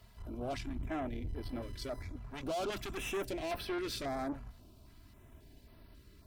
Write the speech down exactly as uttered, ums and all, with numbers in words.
and Washington County is no exception. Regardless of the shift in officers assigned,